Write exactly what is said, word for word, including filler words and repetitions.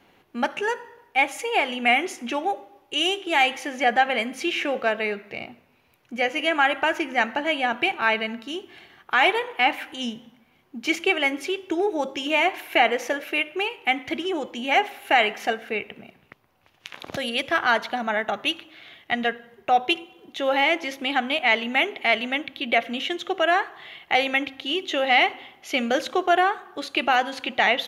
मतलब ऐसे एलिमेंट्स जो एक या एक से ज़्यादा वैलेंसी शो कर रहे होते हैं। जैसे कि हमारे पास एग्जांपल है यहाँ पे आयरन की, आयरन एफ ई जिसकी वैलेंसी टू होती है फेरस सल्फेट में एंड थ्री होती है फेरिक सल्फेट में। तो ये था आज का हमारा टॉपिक एंड द टॉपिक जो है जिसमें हमने एलिमेंट एलिमेंट की डेफिनेशंस को पढ़ा, एलिमेंट की जो है सिंबल्स को पढ़ा, उसके बाद उसकी टाइप्स